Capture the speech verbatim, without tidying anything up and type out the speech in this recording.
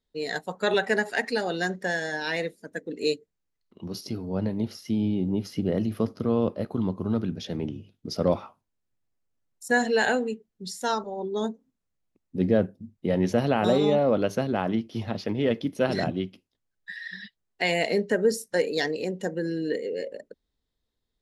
يعني افكر لك انا في اكله ولا انت عارف هتاكل ايه؟ بصي، هو انا نفسي نفسي بقالي فتره اكل مكرونه بالبشاميل بصراحه. سهله قوي مش صعبه والله. بجد؟ يعني سهل اه. عليا ولا سهل عليكي؟ عشان هي اكيد سهل عليكي. آه، انت بس يعني انت